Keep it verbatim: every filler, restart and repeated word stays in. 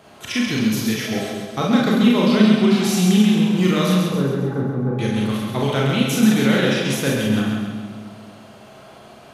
четырнадцать очков. Однако в ней волжане больше семи минут ни разу не поразили соперников, а вот армейцы набирали очки стабильно.